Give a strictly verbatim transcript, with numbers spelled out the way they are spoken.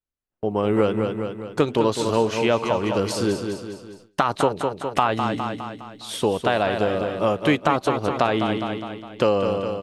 我们人更多的时候需要考虑的是大众大义所带来的呃对大众和大义的